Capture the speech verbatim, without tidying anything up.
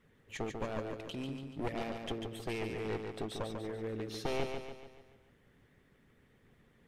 your private key. You have to save it to somewhere really safe.